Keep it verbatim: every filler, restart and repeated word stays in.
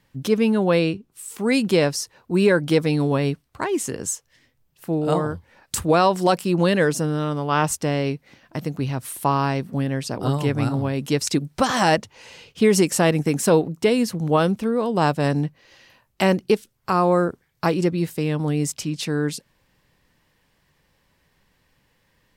giving away free gifts, we are giving away prizes for oh. twelve lucky winners. And then on the last day, I think we have five winners that we're oh, giving wow. away gifts to. But here's the exciting thing. So days one through eleven, and if our I E W families, teachers,